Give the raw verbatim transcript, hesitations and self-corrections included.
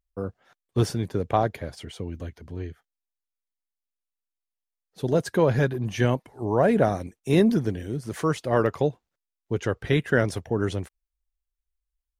listening to the podcast, or so we'd like to believe. So let's go ahead and jump right on into the news. The first article, which our Patreon supporters